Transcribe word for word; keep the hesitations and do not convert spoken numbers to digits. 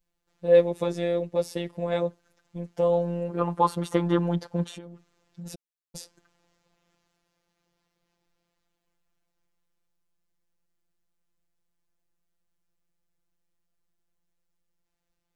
É, eu vou fazer um passeio com ela, então eu não posso me estender muito contigo.